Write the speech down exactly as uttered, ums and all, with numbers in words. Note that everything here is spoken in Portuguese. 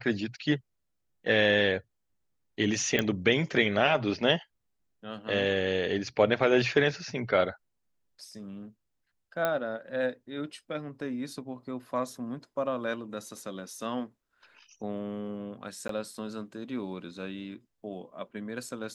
acredito que é, eles sendo bem treinados, né? Aham. é, eles podem fazer a diferença sim, cara. Sim. Cara, é, eu te perguntei isso porque eu faço muito paralelo dessa seleção com as seleções anteriores. Aí, pô, a primeira seleção